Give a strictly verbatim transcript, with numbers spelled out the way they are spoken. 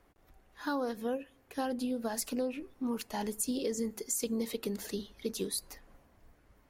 However, cardiovascular mortality isn't significantly reduced.